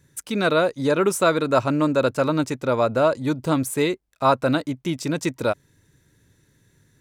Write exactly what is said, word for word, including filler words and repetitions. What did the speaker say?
ಸ್ಕಿನ್ನರ ಎರಡು ಸಾವಿರದ ಹನ್ನೊಂದರ ಚಲನಚಿತ್ರವಾದ ಯುದ್ಧಮ್ ಸೇ ಆತನ ಇತ್ತೀಚಿನ ಚಿತ್ರ.